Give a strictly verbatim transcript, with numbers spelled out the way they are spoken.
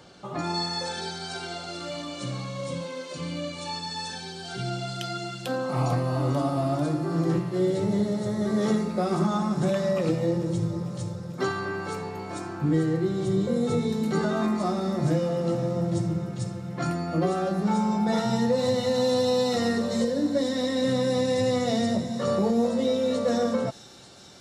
कहाँ है मेरी जमा है बाजू मेरे दिल में उम्मीद।